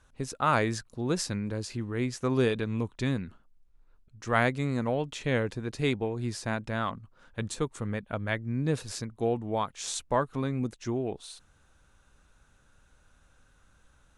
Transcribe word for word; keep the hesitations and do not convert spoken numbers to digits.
His eyes glistened as he raised the lid and looked in. Dragging an old chair to the table, he sat down, and took from it a magnificent gold watch sparkling with jewels.